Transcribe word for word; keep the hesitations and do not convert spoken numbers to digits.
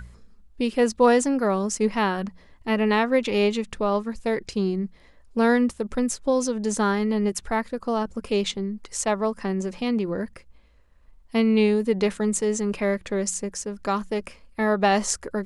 because boys and girls who had, at an average age of twelve or thirteen, learned the principles of design and its practical application to several kinds of handiwork, and knew the differences and characteristics of Gothic, Arabesque, or